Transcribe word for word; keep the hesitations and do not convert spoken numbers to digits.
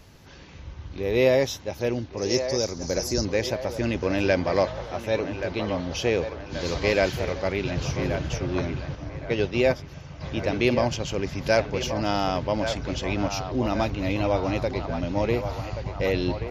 La idea es de hacer un proyecto de recuperación de esa estación y ponerla en valor, hacer un pequeño museo de lo que era el ferrocarril en, su, en, su, en aquellos días, y también vamos a solicitar, pues una, vamos si conseguimos una máquina y una vagoneta que conmemore el